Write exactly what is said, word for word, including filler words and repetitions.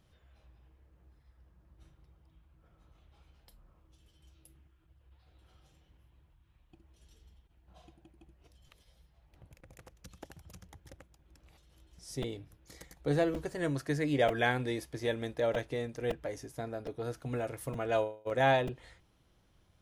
Sí, pues algo que tenemos que seguir hablando y especialmente ahora que dentro del país se están dando cosas como la reforma laboral,